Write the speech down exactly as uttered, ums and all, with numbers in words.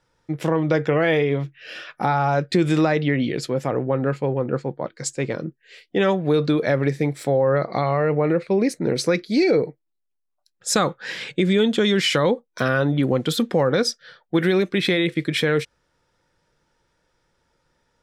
from the grave uh, to delight your ears with our wonderful, wonderful podcast again. You know, we'll do everything for our wonderful listeners like you. So if you enjoy your show and you want to support us, we'd really appreciate it if you could share